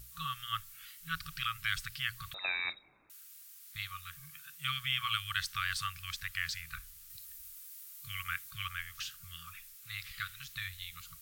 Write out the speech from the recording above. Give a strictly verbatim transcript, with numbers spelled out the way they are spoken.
blokkaamaan. Jatkotilanteesta kiekko tulee viivalle. Joo, viivalle uudestaan ja Saint Louis tekee siitä kolme yksi maali. Niin, käytännössä tyhjiin, koska